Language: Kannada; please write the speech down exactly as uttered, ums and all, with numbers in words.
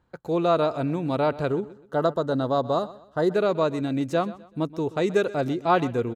ಕೋಲಾರ ಅನ್ನು ಮರಾಠರು, ಕಡಪದ ನವಾಬ, ಹೈದರಾಬಾದಿನ ನಿಜಾಂ ಮತ್ತು ಹೈದರ್ ಅಲಿ ಆಳಿದರು.